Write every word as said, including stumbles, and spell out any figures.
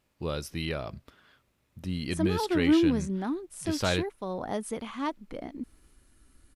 was the um, the administration Somehow the room was not so decided cheerful as it had been.